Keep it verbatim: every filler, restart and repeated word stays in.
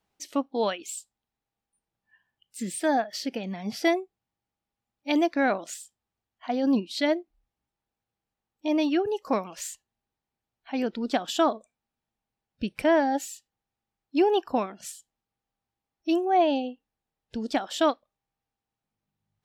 for boys. 紫色是给男生 and the girls 还有女生 and the unicorns 还有独角兽 because unicorns 因为独角兽